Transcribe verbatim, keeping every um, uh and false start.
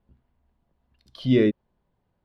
qui est